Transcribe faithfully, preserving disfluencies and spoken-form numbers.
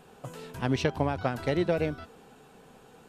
همیشه کمک و همکاری داریم.